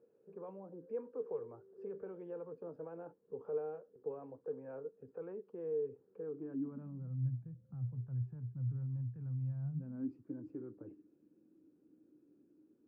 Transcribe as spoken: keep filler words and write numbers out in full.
Que vamos en tiempo y forma. Así que espero que ya la próxima semana ojalá podamos terminar esta ley que creo que ayudará realmente a fortalecer naturalmente la unidad de análisis financiero del país.